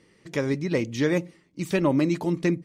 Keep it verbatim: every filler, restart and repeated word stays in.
di leggere i fenomeni contemporanei